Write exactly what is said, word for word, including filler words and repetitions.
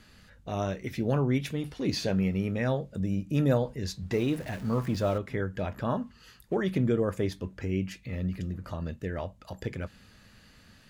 Uh, if you want to reach me, please send me an email. The email is dave at murphys auto care dot com, or you can go to our Facebook page and you can leave a comment there. I'll, I'll pick it up.